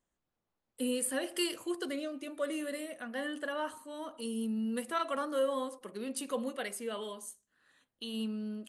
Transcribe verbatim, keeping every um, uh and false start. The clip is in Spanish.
Eh, ¿sabés qué? Justo tenía un tiempo libre acá en el trabajo y me estaba acordando de vos porque vi un chico muy parecido a vos y mm,